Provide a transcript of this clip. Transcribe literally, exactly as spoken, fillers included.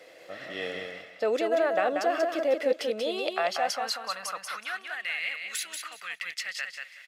예. 자, 우리나라 남자 하키 대표팀이 아시아 선수권에서 구 년 만에 우승컵을 되찾았